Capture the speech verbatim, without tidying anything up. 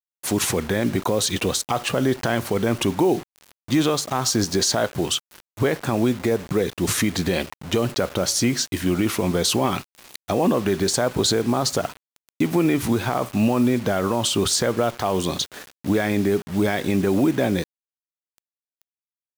food for them because it was actually time for them to go. Jesus asked his disciples, where can we get bread to feed them? John chapter six, if you read from verse one. And one of the disciples said, Master, even if we have money that runs to several thousands, we are in the, we are in the wilderness.